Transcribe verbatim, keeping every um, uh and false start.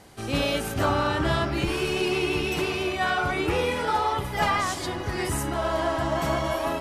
It's gonna be